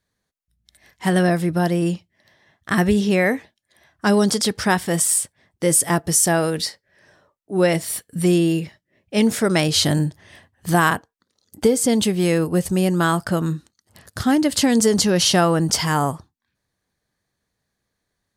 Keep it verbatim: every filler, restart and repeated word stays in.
Hello everybody, Abby here. I wanted to preface this episode with the information that this interview with me and Malcolm kind of turns into a show and tell.